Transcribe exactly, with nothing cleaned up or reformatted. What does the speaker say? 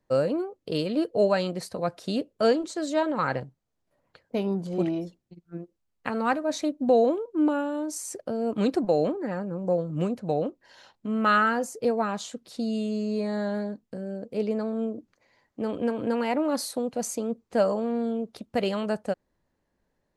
banho, ele ou ainda estou aqui antes de Anora. Porque Entendi. Anora eu achei bom, mas ah, muito bom, né? Não bom, muito bom. Mas eu acho que ah, ah, ele não, não, não, não era um assunto assim tão que prenda